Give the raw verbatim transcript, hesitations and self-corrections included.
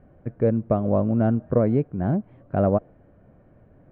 pangwangunan proyekna kalawan